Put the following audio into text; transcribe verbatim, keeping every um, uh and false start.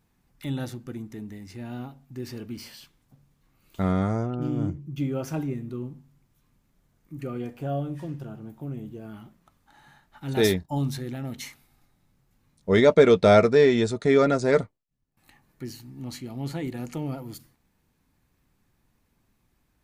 en la superintendencia de servicios. Ah, Y yo iba saliendo, yo había quedado de encontrarme con ella a las sí. once de la noche. Oiga, pero tarde, ¿y eso qué iban a hacer? Pues nos íbamos a ir a tomar, pues,